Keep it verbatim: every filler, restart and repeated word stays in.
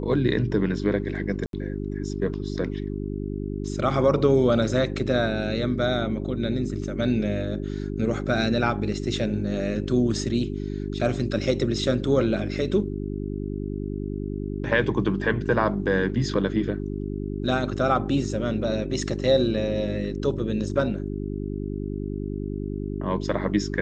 قول لي انت بالنسبه لك الحاجات اللي بتحس فيها بنوستالجيا. الصراحة برضو أنا زيك كده. أيام بقى ما كنا ننزل زمان، آه، نروح بقى نلعب بلاي ستيشن آه، اتنين و تلاتة. مش عارف أنت لحقت بلاي ستيشن اتنين ولا لحقته؟ حياته كنت بتحب تلعب بيس ولا فيفا؟ لا، أنا كنت بلعب بيس زمان بقى. بيس كانت هي ال- آه، التوب بالنسبة لنا. هو بصراحه بيس